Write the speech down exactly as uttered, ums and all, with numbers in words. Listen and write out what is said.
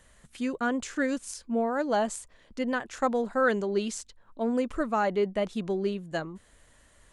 Few untruths, more or less, did not trouble her in the least, only provided that he believed them.